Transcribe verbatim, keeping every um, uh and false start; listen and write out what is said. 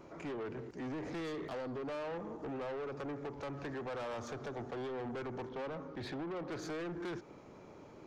quiebre. Y deje abandonado una obra tan importante que para la sexta compañía de bomberos Puerto Varas. Y según los antecedentes,